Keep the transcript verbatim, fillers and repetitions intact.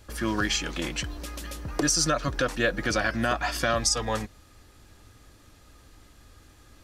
fuel ratio gauge. This is not hooked up yet because I have not found someone